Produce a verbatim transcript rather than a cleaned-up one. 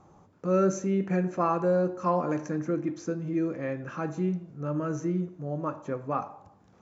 Percy Pennefather Carl Alexander Gibson Hill and Haji Namazie Mohd Javad